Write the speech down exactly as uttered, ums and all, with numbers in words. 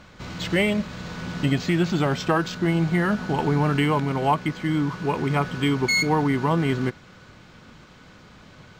screen. You can see this is our start screen here. What we want to do, I'm going to walk you through what we have to do before we run these.